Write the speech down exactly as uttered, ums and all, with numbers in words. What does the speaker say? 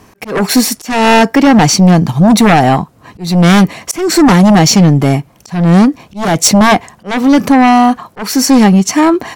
옥수수차 끓여 마시면 너무 좋아요. 요즘엔 생수 많이 마시는데 저는 이 아침에 러브레터와 옥수수 향이 참